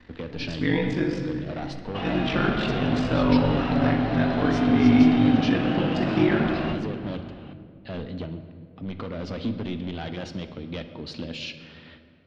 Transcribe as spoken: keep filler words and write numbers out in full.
experiences in the church, and so that, that was to be difficult to hear. Azért, mert egy ilyen, amikor ez a hibrid világ lesz még, hogy Gecko slash